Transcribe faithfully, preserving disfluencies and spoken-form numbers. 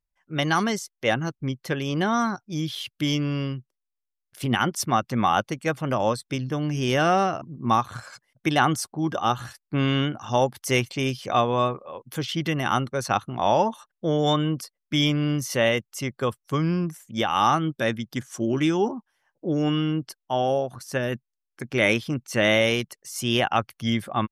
Mein Name ist Bernhard Mitterlehner. Ich bin Finanzmathematiker von der Ausbildung her, mache Bilanzgutachten hauptsächlich, aber verschiedene andere Sachen auch und bin seit circa fünf Jahren bei Wikifolio und auch seit der gleichen Zeit sehr aktiv am